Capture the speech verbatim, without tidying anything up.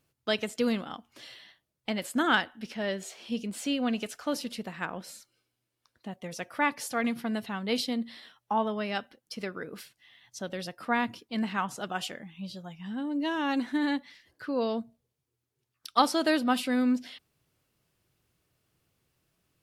like it's doing well. And it's not, because he can see when he gets closer to the house that there's a crack starting from the foundation all the way up to the roof. So there's a crack in the house of Usher. He's just like, oh God, cool. Also, there's mushrooms.